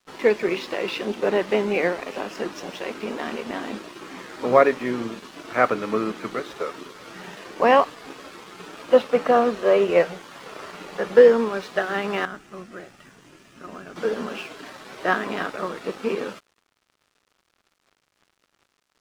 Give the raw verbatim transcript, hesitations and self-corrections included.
two or three stations, but I've been here, as I said, since eighteen ninety-nine. Well, why did you happen to move to Bristow? Well, just because the, uh, the boom was dying out over it. The oil boom was dying out over at Depew.